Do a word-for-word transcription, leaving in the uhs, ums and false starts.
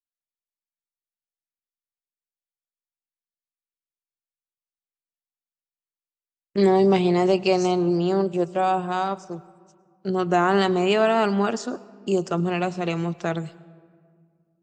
No, imagínate que en el mío yo trabajaba, pues, nos daban la media hora de almuerzo y de todas maneras salíamos tarde.